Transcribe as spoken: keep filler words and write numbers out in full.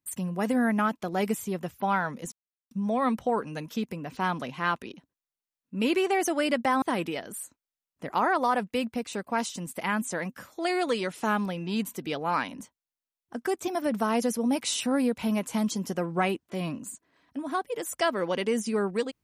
asking whether or not the legacy of the farm is more important than keeping the family happy. Maybe there's a way to balance ideas. There are a lot of big-picture questions to answer, and clearly your family needs to be aligned. A good team of advisors will make sure you're paying attention to the right things and will help you discover what it is you're really